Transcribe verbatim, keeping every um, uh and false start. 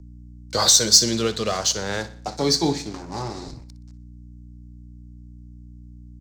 Já si myslím, Indro, to dáš, ne? Tak to vyzkouším. Ah.